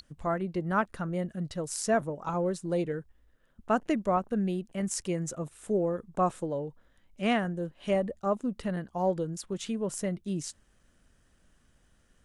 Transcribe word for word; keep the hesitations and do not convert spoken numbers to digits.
The party did not come in until several hours later, but they brought the meat and skins of four buffalo, and the head of Lieutenant Alden's, which he will send east